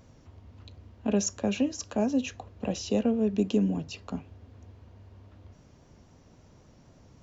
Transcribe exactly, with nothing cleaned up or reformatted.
расскажи сказочку про серого бегемотика